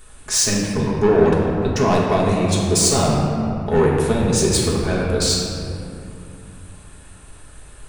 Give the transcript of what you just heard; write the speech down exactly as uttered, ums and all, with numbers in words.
sent from abroad, dried by the heat of the sun, or in furnaces for the purpose.